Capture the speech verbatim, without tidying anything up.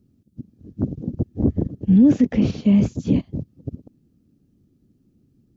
музыка счастья